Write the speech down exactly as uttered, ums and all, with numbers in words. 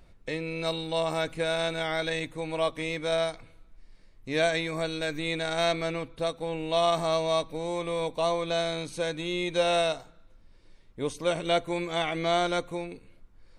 إن الله كان عليكم رقيبا يا أيها الذين آمنوا اتقوا الله وقولوا قولا سديدا يصلح لكم أعمالكم